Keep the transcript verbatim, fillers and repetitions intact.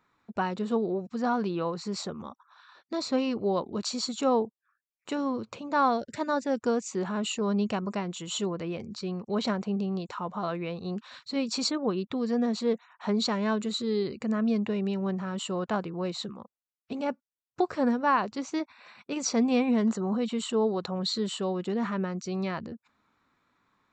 我本来就说我不知道理由是什么，那所以我我其实就就听到看到这个歌词，他说你敢不敢直视我的眼睛？我想听听你逃跑的原因。所以其实我一度真的是很想要，就是跟他面对面问他说，到底为什么？应该不可能吧？就是一个成年人怎么会去说我同事说？我觉得还蛮惊讶的。